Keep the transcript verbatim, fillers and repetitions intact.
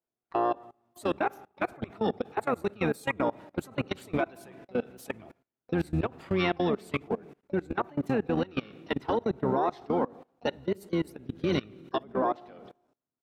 Um, so that's that's pretty cool. But as I was looking at the signal, there's something interesting about the, the, the signal. There's no preamble or sync word. There's nothing to delineate and tell the garage door that this is the beginning of a garage code.